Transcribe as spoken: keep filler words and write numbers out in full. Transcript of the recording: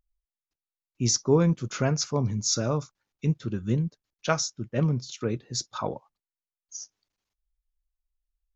He's going to transform himself into the wind just to demonstrate his power.